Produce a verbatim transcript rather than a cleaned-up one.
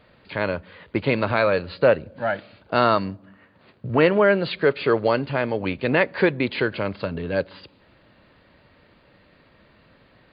kind of became the highlight of the study. Right. Um, when we're in the Scripture one time a week, and that could be church on Sunday. That's